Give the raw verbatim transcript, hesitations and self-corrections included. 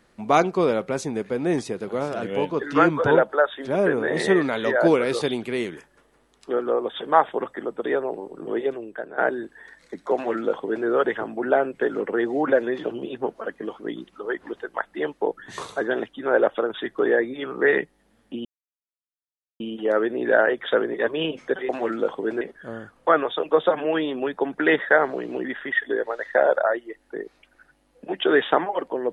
un banco de la Plaza Independencia, ¿te acuerdas? Al poco el tiempo. Banco de la Plaza Independencia. Claro, eso era una locura, los, eso era increíble. Los, los, los semáforos que el otro día lo, lo veía en un canal, de cómo los vendedores ambulantes lo regulan ellos mismos para que los, ve, los vehículos estén más tiempo, allá en la esquina de la Francisco de Aguirre y, y avenida ex avenida Mitre, como los vendedores. Ah. Bueno, son cosas muy muy complejas, muy muy difíciles de manejar, hay este mucho desamor con lo